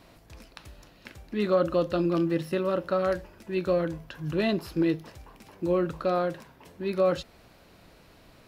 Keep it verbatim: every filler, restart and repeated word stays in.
We got Gautam Gambhir silver card. We got Dwayne Smith gold card. We got